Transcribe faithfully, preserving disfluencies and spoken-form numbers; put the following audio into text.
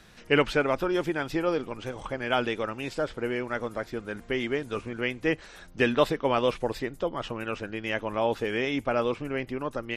El Observatorio Financiero del Consejo General de Economistas prevé una contracción del P I B en dos mil veinte del doce coma dos por ciento, más o menos en línea con la O C D E, y para dos mil veintiuno también